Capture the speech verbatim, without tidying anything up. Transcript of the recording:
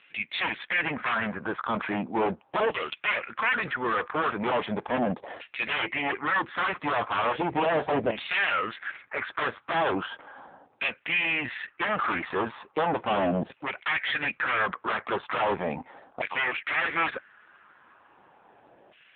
two spitting fines in this country were doubled. According to a report in the Irish Independent today, the Road Safety Authority, the R S A themselves, expressed doubt that these increases in the fines would actually curb reckless driving. Of course, drivers